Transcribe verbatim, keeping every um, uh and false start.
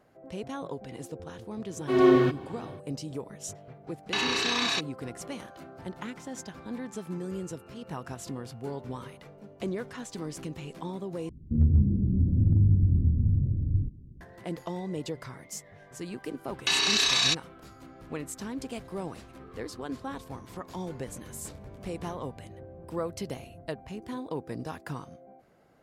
PayPal Open is the platform designed to help you grow into yours. With business loans so you can expand and access to hundreds of millions of PayPal customers worldwide. And your customers can pay all the way and all major cards, so you can focus on scaling up. When it's time to get growing, there's one platform for all business. PayPal Open. Grow today at paypal open dot com.